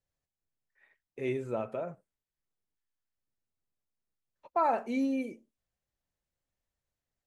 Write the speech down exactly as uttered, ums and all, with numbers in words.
Exata. Ah, e